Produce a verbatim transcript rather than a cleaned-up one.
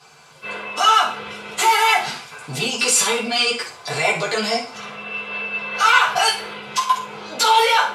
हाँ, है, है। वी के साइड में एक रेड बटन है।